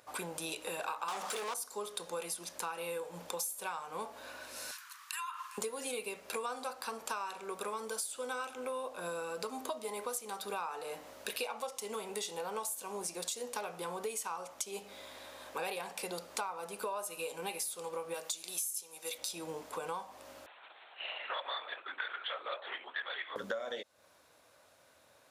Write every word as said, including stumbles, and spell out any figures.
quindi eh, a un primo ascolto può risultare un po' strano, però devo dire che provando a cantarlo, provando a suonarlo, eh, dopo un po' viene quasi naturale, perché a volte noi invece nella nostra musica occidentale abbiamo dei salti, magari anche d'ottava, di cose che non è che sono proprio agilissimi per chiunque, no? No, ma tra l'altro mi poteva ricordare